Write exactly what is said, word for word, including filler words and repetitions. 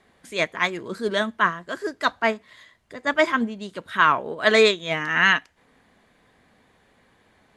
เสียใจอยู่ก็คือเรื่องปลาก็คือกลับไปก็จะไปทำดีๆกับเขาอะไรอย่างเงี้ย